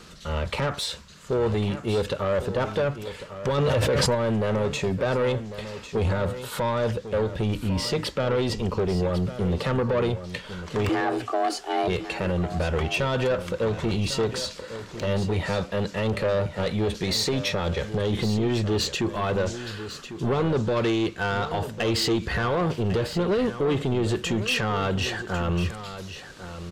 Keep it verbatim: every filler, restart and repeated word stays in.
uh, caps for the E F to R F adapter, one F X line nanotube battery. We have five L P E six batteries, including one in the camera body. We have, of course, a Canon battery charger for L P E six, and we have an Anker uh, U S B C charger. Now you can use this to either run the body uh, off A C power indefinitely, or you can use it to charge um,